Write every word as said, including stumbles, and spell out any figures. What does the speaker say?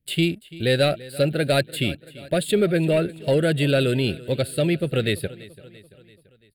ఛీ లేదా సంత్రగాచ్చి పశ్చిమ బెంగాల్, హౌరా జిల్లాలోని ఒక సమీప ప్రదేశం.